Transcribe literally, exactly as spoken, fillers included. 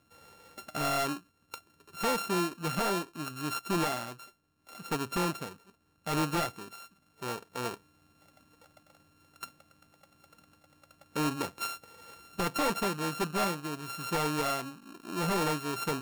Um, firstly, the hull is just too large for the turntable. I mean glasses. Or, or, or look. The turntable is a brand new, this is a, um, the whole engine assembly.